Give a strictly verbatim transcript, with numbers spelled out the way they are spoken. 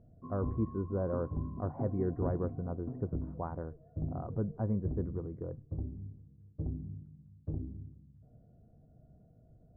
are pieces that are, are heavier dry brush than others because it's flatter. Uh, but I think this did really good.